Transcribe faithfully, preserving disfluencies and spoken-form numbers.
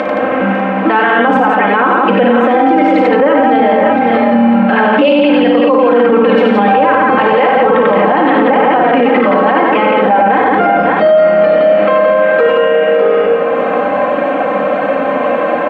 தாராளமாக சாப்பிடலாம். இப்போ நம்ம செஞ்சு வச்சுருக்கிறது அந்த கேக் கொக்கோ பவுடர் போட்டு வச்சுருக்கோம் இல்லையா, அதில் போட்டுக்கோங்க. நல்லா பரப்பி விட்டுக்கோங்க கேக் இல்லாமல்.